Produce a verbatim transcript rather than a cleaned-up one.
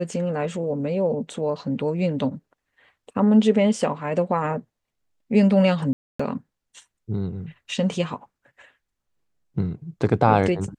的经历来说，我没有做很多运动。他们这边小孩的话，运动量很，嗯身体好。嗯，这个大人对自